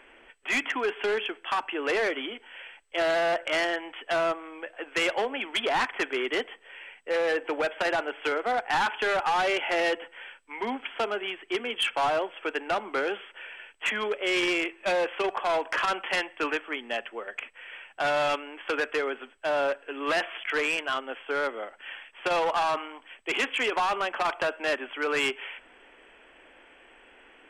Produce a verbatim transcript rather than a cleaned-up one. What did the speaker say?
due to a surge of popularity, uh, and um, they only reactivated uh, the website on the server after I had moved some of these image files for the numbers to a, a so-called content delivery network, um, so that there was uh, less strain on the server. So um, the history of online clock dot net is really